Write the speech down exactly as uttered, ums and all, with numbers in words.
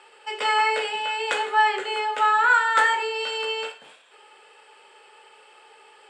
गए बनवारी,